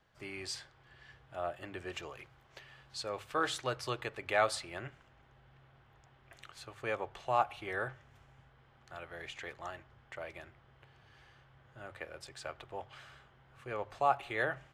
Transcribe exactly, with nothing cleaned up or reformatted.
these uh, individually. So first let's look at the Gaussian. So if we have a plot here, not a very straight line, try again. Okay, that's acceptable. If we have a plot here,